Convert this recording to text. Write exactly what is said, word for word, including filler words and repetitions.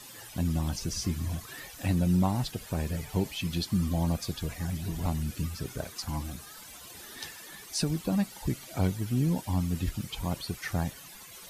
a nicer signal. And the master fader helps you just monitor to how you're running things at that time. So we've done a quick overview on the different types of track